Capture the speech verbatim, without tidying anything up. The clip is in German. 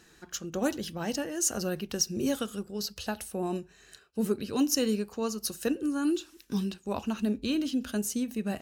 schon deutlich weiter ist. Also da gibt es mehrere große Plattformen, wo wirklich unzählige Kurse zu finden sind und wo auch nach einem ähnlichen Prinzip wie bei